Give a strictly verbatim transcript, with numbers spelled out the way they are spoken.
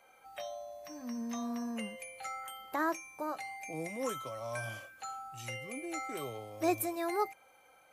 うーん、抱っこ重いから自分で行けよ。別に重く